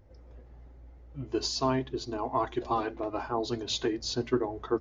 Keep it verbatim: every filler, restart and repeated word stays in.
The site is now occupied by the housing estate centred on Kirkland.